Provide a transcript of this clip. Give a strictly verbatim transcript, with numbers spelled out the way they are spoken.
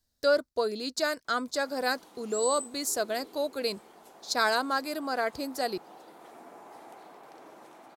तर पयलींच्यान आमच्या घरांत उलोवप बी सगळें कोंकणीन, शाळा मागीर मराठींत जाली.